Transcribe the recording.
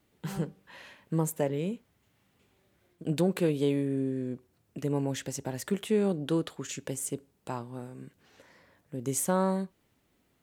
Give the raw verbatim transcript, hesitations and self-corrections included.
m'installer. Donc, il euh, y a eu des moments où je suis passée par la sculpture, d'autres où je suis passée par euh, le dessin.